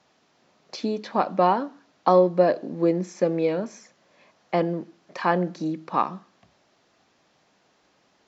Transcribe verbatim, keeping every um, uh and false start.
Tee Tua Ba Albert Winsemius and Tan Gee Paw